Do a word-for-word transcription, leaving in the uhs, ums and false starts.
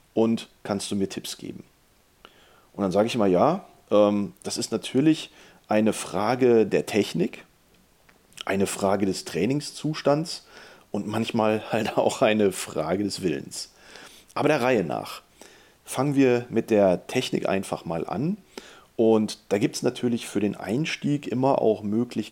und kannst du mir Tipps geben? Und dann sage ich immer, ja, ähm, das ist natürlich eine Frage der Technik, eine Frage des Trainingszustands und manchmal halt auch eine Frage des Willens. Aber der Reihe nach. Fangen wir mit der Technik einfach mal an. Und da gibt es natürlich für den Einstieg immer auch Möglichkeiten,